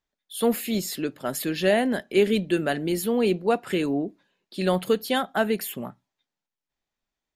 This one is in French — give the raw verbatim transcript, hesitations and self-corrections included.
Son fils, le prince Eugène, hérite de Malmaison et Bois-Préau, qu'il entretient avec soin.